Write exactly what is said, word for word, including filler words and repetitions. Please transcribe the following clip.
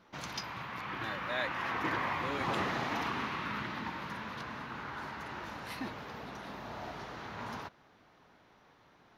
Alright, back. Good.